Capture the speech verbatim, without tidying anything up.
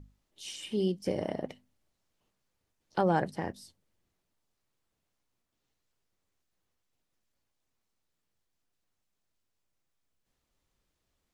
She did. A lot of times.